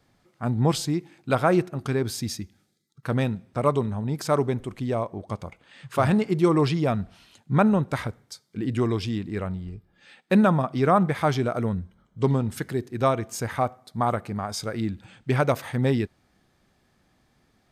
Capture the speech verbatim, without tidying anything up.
عند مرسي لغاية انقلاب السيسي، كمان طردهم من هونيك صاروا بين تركيا وقطر. فهن إيديولوجيا منهم تحت الإيديولوجية الإيرانية، إنما إيران بحاجة لألون ضمن فكرة إدارة ساحات معركة مع إسرائيل بهدف حماية